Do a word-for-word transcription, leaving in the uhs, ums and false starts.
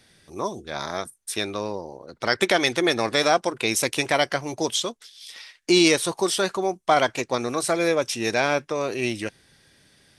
¿no? Ya siendo prácticamente menor de edad, porque hice aquí en Caracas un curso, y esos cursos es como para que cuando uno sale de bachillerato y yo